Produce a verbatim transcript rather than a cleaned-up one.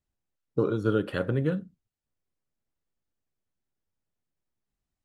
So is it a cabin again?